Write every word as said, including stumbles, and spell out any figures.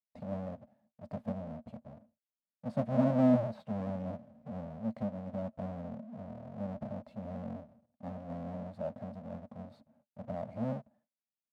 team of divinity people. And so if you want to read his story, uh, you can read up on uh, Merleau-Ponty and there's all kinds of articles about him.